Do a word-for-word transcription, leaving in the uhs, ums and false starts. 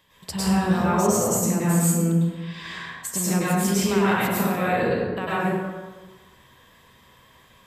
total raus aus dem ganzen, aus dem ganzen Thema, einfach weil da